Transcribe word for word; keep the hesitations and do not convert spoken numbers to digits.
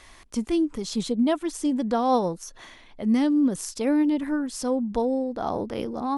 To think that she should never see the dolls, and them a staring at her so bold all day long.